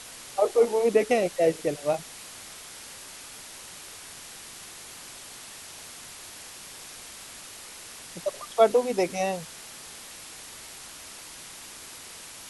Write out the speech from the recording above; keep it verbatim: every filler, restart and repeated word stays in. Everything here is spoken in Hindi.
और कोई मूवी देखे हैं क्या इसके अलावा? मतलब पुष्पा टू भी देखे हैं?